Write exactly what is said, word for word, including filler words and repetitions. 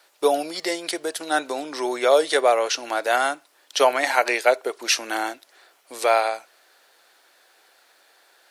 به امید اینکه بتونن به اون رویایی که براش اومدن جامعه حقیقت بپوشونن و